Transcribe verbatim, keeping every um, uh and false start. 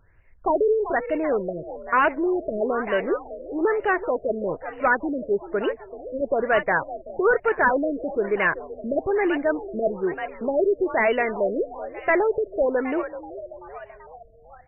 కడియం ప్రక్కనే ఉన్న ఆగ్నేయ థాయిలాండ్లోని ఇమంకా సోకన్ను స్వాధీనం చేసుకుని ఆ తరువాత తూర్పు థాయిలాండ్కు చెందిన మపనలింగం మరియు నైరుతి థాయిలాండ్లోని తలౌటిక్ కోలంను